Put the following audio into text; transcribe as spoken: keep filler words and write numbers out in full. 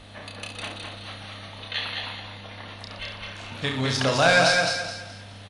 It was the last